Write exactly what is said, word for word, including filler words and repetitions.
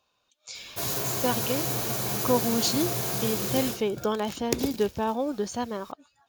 Sergueï Khorouji est élevé dans la famille de parents de sa mère.